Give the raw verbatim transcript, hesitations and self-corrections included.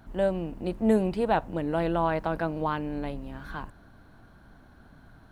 เริ่มนิดนึงที่แบบเหมือนลอยๆตอนกลางวันอะไรอย่างเงี้ยค่ะ